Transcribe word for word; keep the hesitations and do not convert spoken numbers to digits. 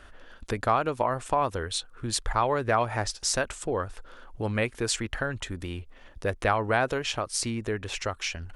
The God of our fathers, whose power thou hast set forth, will make this return to thee, that thou rather shalt see their destruction.